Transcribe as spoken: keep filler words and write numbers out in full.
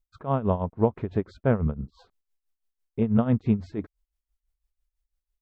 Skylark rocket experiments. In nineteen sixty,